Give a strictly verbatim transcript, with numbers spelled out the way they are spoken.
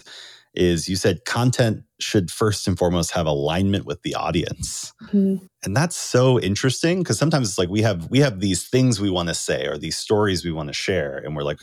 is you said content should first and foremost have alignment with the audience. Mm-hmm. And that's so interesting because sometimes it's like we have we have these things we want to say or these stories we want to share. And we're like,